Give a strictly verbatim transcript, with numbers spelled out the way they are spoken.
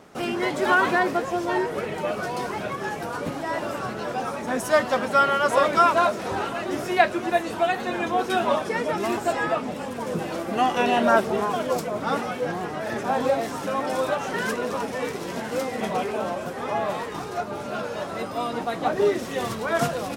Peynirci var, gel bakalım. C'est sec, t'as besoin d'un ananas encore? Ici, il y a tout qui va disparaître, c'est le vendeur. Non, ananas, non. Hein? On n'est pas capable ici, hein.